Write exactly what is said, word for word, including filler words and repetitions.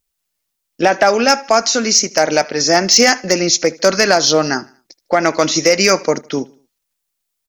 La taula pot sol·licitar la presència de l'inspector de la zona, quan ho consideri oportú.